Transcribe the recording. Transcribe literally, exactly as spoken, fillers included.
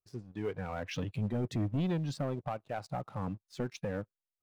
This is to do it now, actually. You can go to the ninja selling podcast dot com, search there,